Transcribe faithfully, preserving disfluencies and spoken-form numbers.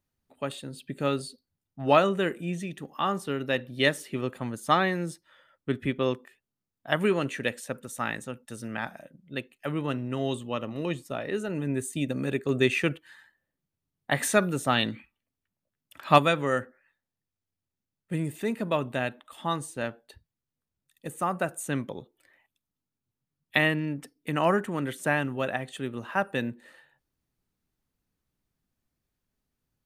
questions because while they're easy to answer, that yes, he will come with science, will people, everyone should accept the science, so it doesn't matter. Like everyone knows what a mojiza is, and when they see the miracle, they should accept the sign. However, when you think about that concept, it's not that simple. And in order to understand what actually will happen,